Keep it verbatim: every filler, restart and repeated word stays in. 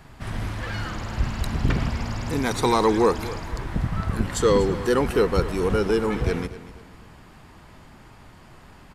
And that's a lot of work. And so they don't care about the order, they don't get any.